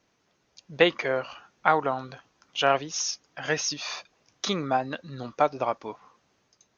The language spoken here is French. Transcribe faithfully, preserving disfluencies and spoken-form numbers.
Baker, Howland, Jarvis, Recife, Kingman n'ont pas de drapeau.